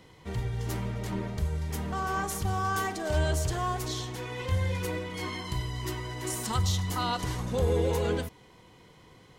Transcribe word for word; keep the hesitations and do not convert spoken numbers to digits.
A spider's touch, such a cold